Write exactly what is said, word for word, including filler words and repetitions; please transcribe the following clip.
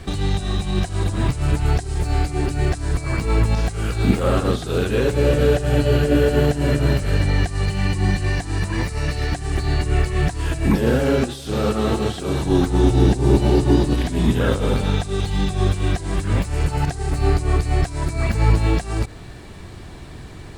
На заре небеса зовут меня.